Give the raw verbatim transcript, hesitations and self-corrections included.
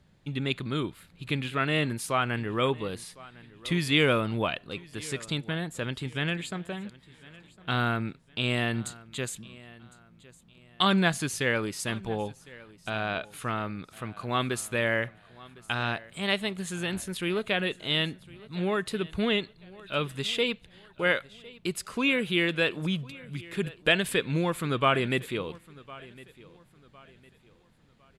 to make a move. He can just run in and slot under Robles. two zero in what? Like the sixteenth minute, seventeenth minute or something? Um, and just unnecessarily simple uh, from from Columbus there. Uh, and I think this is an instance where you look at it and more to the point of the shape where it's clear here that we we could benefit more from the body of midfield.